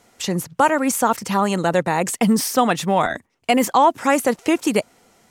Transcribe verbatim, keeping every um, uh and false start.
buttery soft Italian leather bags, and so much more. And is all priced at fifty to